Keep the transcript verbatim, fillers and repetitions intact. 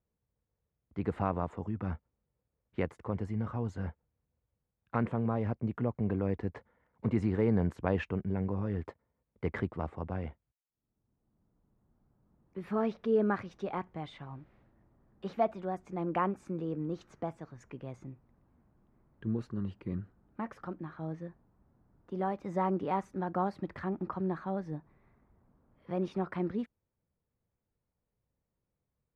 Die Gefahr war vorüber. Jetzt konnte sie nach Hause. Anfang Mai hatten die Glocken geläutet und die Sirenen zwei Stunden lang geheult. Der Krieg war vorbei. Bevor ich gehe, mache ich dir Erdbeerschaum. Ich wette, du hast in deinem ganzen Leben nichts Besseres gegessen. Du musst noch nicht gehen. Max kommt nach Hause. Die Leute sagen, die ersten Waggons mit Kranken kommen nach Hause. Wenn ich noch keinen Brief...